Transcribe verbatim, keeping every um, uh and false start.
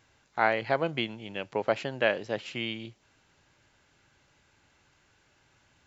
I haven't been in a profession that is actually